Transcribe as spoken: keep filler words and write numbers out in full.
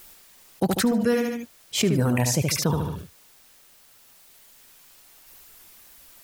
Oktober tjugohundrasexton.